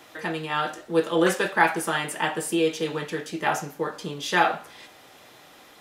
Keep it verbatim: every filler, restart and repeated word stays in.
coming out with Elizabeth Craft Designs at the C H A Winter two thousand fourteen show.